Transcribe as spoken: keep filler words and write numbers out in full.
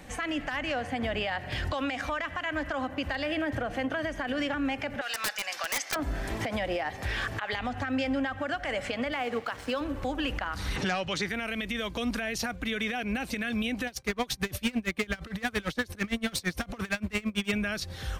Sanitarios, señorías, con mejoras para nuestros hospitales y nuestros centros de salud. Díganme qué problema tienen con esto, señorías. Hablamos también de un acuerdo que defiende la educación pública. La oposición ha arremetido contra esa prioridad nacional, mientras que Vox defiende que la prioridad de los extremeños está por delante en viviendas